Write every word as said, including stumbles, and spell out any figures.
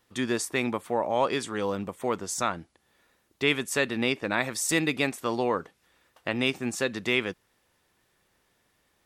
do this thing before all Israel and before the sun. David said to Nathan, I have sinned against the Lord. And Nathan said to David,